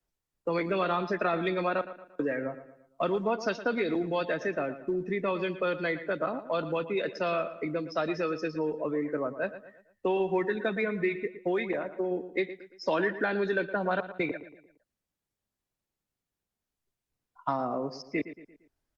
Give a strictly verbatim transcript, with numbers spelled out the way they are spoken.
तो हम एकदम आराम से ट्रैवलिंग हमारा हो जाएगा। और वो बहुत सस्ता भी है, रूम बहुत ऐसे था, टू थ्री थाउजेंड पर नाइट का था, और बहुत ही अच्छा एकदम सारी सर्विसेज वो अवेल करवाता है। तो होटल का भी हम देख हो ही गया, तो एक सॉलिड प्लान मुझे लगता है हमारा बन गया। हाँ उसके